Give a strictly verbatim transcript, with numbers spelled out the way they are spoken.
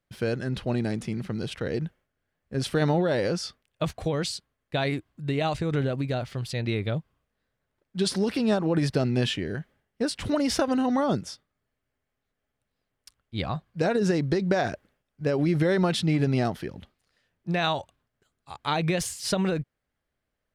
fit in twenty nineteen from this trade is Franmil Reyes. Of course, guy, the outfielder that we got from San Diego. Just looking at what he's done this year, he has twenty-seven home runs. Yeah. That is a big bat that we very much need in the outfield. Now, I guess some of the